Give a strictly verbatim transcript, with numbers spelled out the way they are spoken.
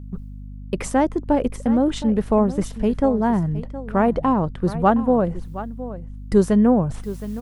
excited by its emotion before this fatal land, cried out with one voice, "To the north!"